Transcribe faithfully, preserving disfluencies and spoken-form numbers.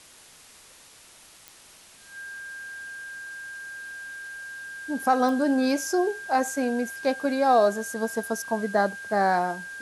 Falando nisso, assim, me fiquei curiosa se você fosse convidado para